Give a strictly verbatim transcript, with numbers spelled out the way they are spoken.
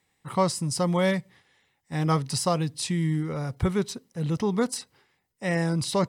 podcast in some way. And I've decided to uh, pivot a little bit and start